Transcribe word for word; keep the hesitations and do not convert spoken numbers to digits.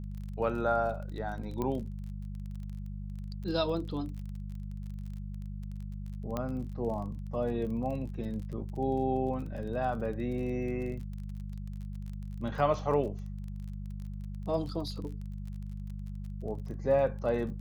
ولا يعني جروب؟ لا واحد تو واحد. واحد تو واحد. طيب ممكن تكون اللعبة دي من خمس حروف اه من خمس حروف. وبتتلعب طيب